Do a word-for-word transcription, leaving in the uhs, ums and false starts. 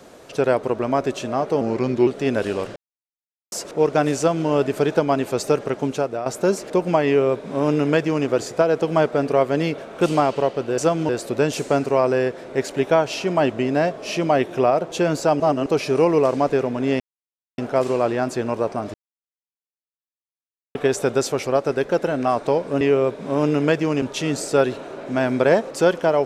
Cunoașterea problematicii NATO în rândul tinerilor. Organizăm diferite manifestări precum cea de astăzi, tocmai în medii universitare, tocmai pentru a veni cât mai aproape de studenți și pentru a le explica și mai bine și mai clar ce înseamnă NATO și rolul Armatei României în cadrul Alianței Nord-Atlantice. Este desfășurată de către NATO în, în mediul unei cinci țări membre, țări care au